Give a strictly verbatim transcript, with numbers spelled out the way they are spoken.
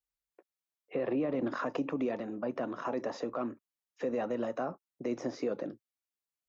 Herriaren jakituriaren baitan jarrita zeukan, fedea dela eta, deitzen zioten.